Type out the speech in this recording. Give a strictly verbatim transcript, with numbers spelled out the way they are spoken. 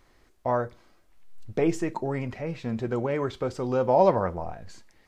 our basic orientation to the way we're supposed to live all of our lives.